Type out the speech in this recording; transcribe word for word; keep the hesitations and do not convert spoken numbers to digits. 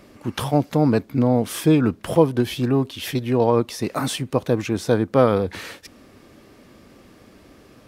ou trente ans maintenant, fait le prof de philo qui fait du rock, c'est insupportable, je ne savais pas... Euh,